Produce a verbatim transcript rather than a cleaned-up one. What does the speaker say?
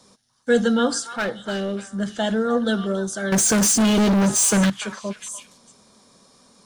For the most part, though, the federal Liberals are associated with symmetricals.